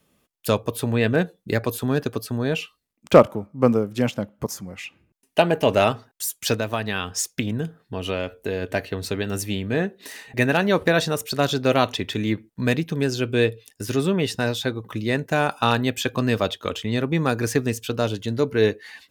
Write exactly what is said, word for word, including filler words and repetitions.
Co, podsumujemy? Ja podsumuję, ty podsumujesz? Czarku, będę wdzięczny, jak podsumujesz. Ta metoda sprzedawania spin, może tak ją sobie nazwijmy, generalnie opiera się na sprzedaży doradczej, czyli meritum jest, żeby zrozumieć naszego klienta, a nie przekonywać go, czyli nie robimy agresywnej sprzedaży. Dzień dobry,